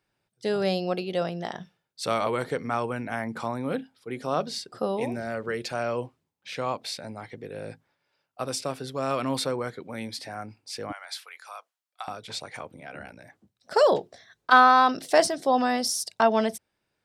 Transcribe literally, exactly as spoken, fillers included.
doing, what are you doing there? So I work at Melbourne and Collingwood footy clubs. Cool. In the retail shops and like a bit of other stuff as well. And also work at Williamstown C Y M S Footy Club, uh, just like helping out around there. Cool. Um, first and foremost, I wanted to